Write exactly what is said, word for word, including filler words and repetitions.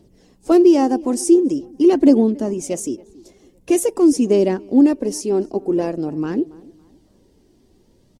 Fue enviada por Cindy y la pregunta dice así: ¿qué se considera una presión ocular normal?